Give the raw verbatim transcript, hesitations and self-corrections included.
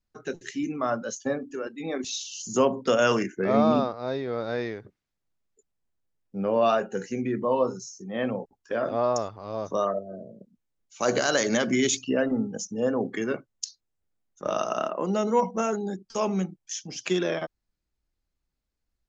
التدخين مع الاسنان بتبقى الدنيا مش ظابطه قوي، فاهمني؟ اه، ايوه ايوه. ان هو التدخين بيبوظ السنان وبتاع. اه اه. ففجأة لقيناه بيشكي يعني من اسنانه وكده، فقلنا نروح بقى نطمن، مش مشكله يعني.